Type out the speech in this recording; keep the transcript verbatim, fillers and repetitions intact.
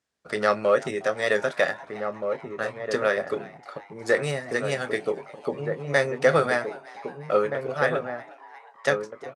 Cái nhóm mới thì tao nghe được tất cả, cái nhóm mới thì nói chung là cũng kh dễ nghe, dễ nghe hơn cái cũ, cũng mang kéo hồi hoang. Ừ, nó cũng hay lắm. Chắc